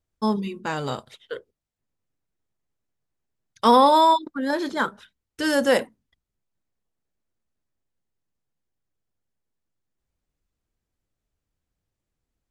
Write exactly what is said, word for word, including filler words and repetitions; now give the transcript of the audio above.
哦，明白了，是。哦，原来是这样。对对对，